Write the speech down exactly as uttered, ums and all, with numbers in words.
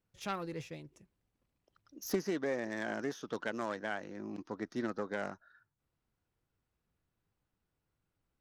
Ciano di recente. Sì, sì, beh, adesso tocca a noi, dai, un pochettino tocca...